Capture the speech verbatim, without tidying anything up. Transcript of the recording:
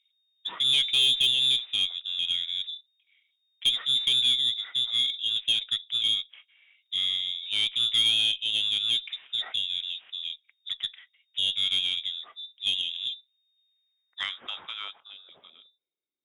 Bunlar kağıt zamanlar sadece bunları arıyorum. Tabii şimdi sen doğru düşünce onu fark ettim. Evet. Ee, hayatın görev alanlarına kesinlikle oluyorum aslında. Bir tık daha böyle verdiğim zamanını. Ben sosyal hayatımda mesela